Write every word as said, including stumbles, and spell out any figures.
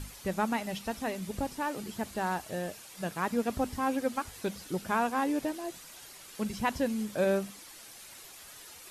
Der war mal in der Stadtteil in Wuppertal und ich habe da äh, eine Radioreportage gemacht für das Lokalradio damals. Und ich hatte einen, äh,